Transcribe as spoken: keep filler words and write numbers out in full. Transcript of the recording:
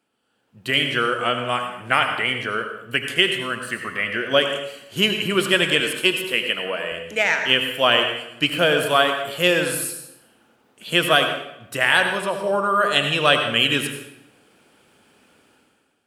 danger. I'm not not danger. The kids were in super danger. Like he he was gonna get his kids taken away. Yeah. If like because like his his like dad was a hoarder and he like made his